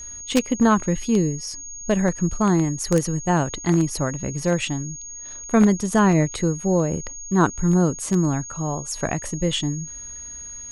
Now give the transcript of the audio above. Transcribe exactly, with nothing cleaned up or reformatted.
She could not refuse, but her compliance was without any sort of exertion, from a desire to avoid, not promote similar calls for exhibition.